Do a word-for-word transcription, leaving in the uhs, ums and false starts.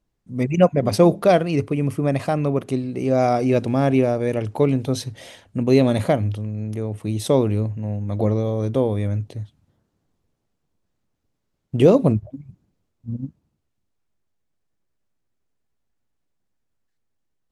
Me vino, me pasó a buscar y después yo me fui manejando porque él iba, iba a tomar, iba a beber alcohol, entonces no podía manejar. Entonces yo fui sobrio, no me acuerdo de todo, obviamente. Yo, con-